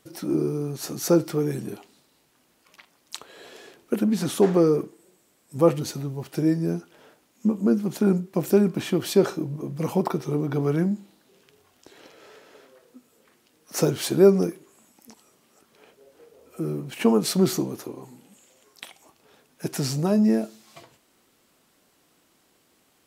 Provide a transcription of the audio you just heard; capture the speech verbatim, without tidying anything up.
Царь-творение. В этом есть особая важность этого повторения. Мы это повторяем, повторяем почти у всех брахот, которые мы говорим. Царь Вселенной. В чем это смысл этого? Это знание